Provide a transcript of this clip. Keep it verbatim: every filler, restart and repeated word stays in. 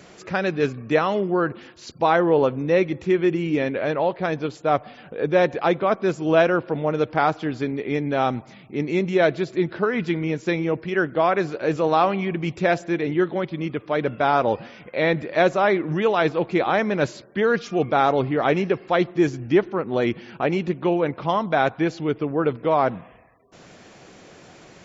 It's kind of this downward spiral of negativity and, and all kinds of stuff. That I got this letter from one of the pastors in in um, in India, just encouraging me and saying, you know, Peter, God is is allowing you to be tested, and you're going to need to fight a battle. And as I realized, okay, I'm in a spiritual battle here. I need to fight this differently. I need to go and combat this with the Word of God.